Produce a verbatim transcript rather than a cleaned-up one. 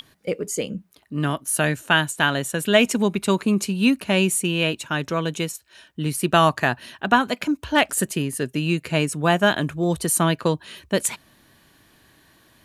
it would seem. Not so fast, Alice, as later we'll be talking to U K C E H hydrologist Lucy Barker about the complexities of the U K's weather and water cycle that's